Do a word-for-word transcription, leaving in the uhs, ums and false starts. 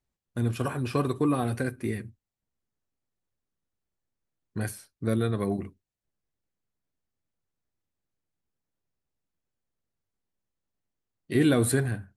انا بصراحه المشوار ده كله على ثلاث ايام. بس ده اللي انا بقوله. ايه اللي اوزنها؟